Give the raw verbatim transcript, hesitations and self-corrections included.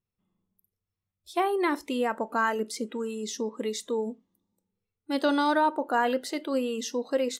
Ποια είναι αυτή η αποκάλυψη του Ιησού Χριστού? Με τον όρο αποκάλυψη του Ιησού Χριστού